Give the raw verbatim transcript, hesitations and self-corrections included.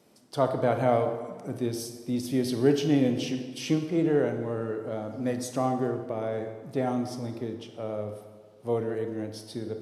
talk about how this, these views originated in Schumpeter and were uh, made stronger by Downs' linkage of voter ignorance to the